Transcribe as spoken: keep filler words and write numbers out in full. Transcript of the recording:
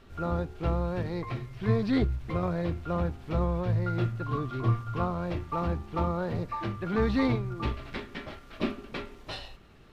Fly, fly, Flugie, fly, fly, fly, the Flugie, fly, fly, fly, the Flugie.